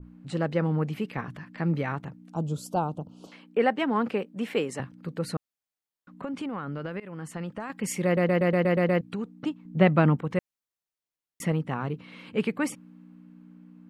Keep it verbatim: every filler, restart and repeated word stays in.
Ce l'abbiamo modificata, cambiata, aggiustata e l'abbiamo anche difesa, tutto sommato, continuando ad avere una sanità che si tutti debbano poter sanitari e che questi